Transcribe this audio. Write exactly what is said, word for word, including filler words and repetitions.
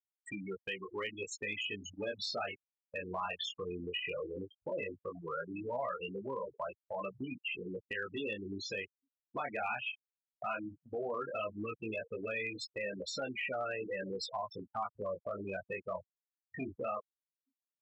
to your favorite radio station's website and live stream the show when it's playing from wherever you are in the world, like on a beach in the Caribbean, and you say, my gosh, I'm bored of looking at the waves and the sunshine and this awesome cocktail in front of me. I think I'll tooth up